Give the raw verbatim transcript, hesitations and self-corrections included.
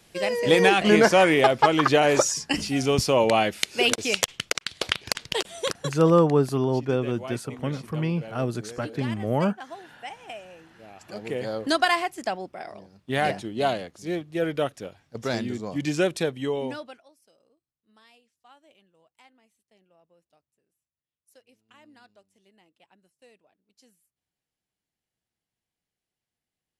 You gotta say Lenaki, sorry, I apologize. She's also a wife. Thank yes. you. Zilla was a little bit of a disappointment for me. I was expecting more. Okay. No, but I had to double barrel. You had yeah. to, yeah, yeah. Because you're, you're a doctor. A brand so you, as well. You deserve to have your... No, but also, my father-in-law and my sister-in-law are both doctors. So if I'm now Doctor Lenaki, I'm the third one, which is